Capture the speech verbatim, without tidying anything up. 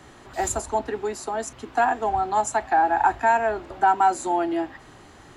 essas contribuições que tragam a nossa cara, a cara da Amazônia.